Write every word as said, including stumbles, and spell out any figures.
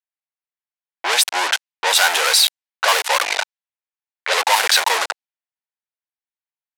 Westwood, Los Angeles, California. Kello kahdeksan kolmekymmentä.